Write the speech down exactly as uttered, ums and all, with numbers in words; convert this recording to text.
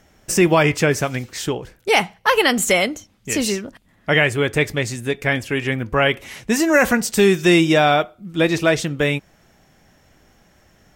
See why he chose something short. Yeah, I can understand. Yes. Okay, so we have a text message that came through during the break. This is in reference to the uh, legislation being